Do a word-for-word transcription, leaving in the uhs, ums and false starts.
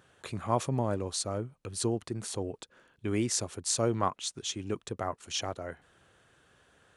Walking half a mile or so, absorbed in thought, Louise suffered so much that she looked about for Shadow.